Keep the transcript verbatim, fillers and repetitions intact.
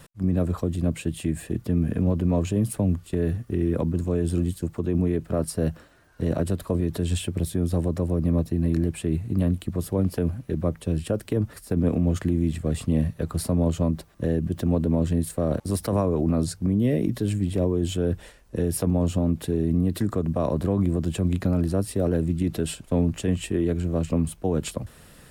Gmina wychodzi naprzeciw tym młodym małżeństwom, gdzie obydwoje z rodziców podejmuje pracę, a dziadkowie też jeszcze pracują zawodowo, nie ma tej najlepszej niańki pod słońcem, babcia z dziadkiem. Chcemy umożliwić właśnie jako samorząd, by te młode małżeństwa zostawały u nas w gminie i też widziały, że samorząd nie tylko dba o drogi, wodociągi, kanalizację, ale widzi też tą część jakże ważną społeczną.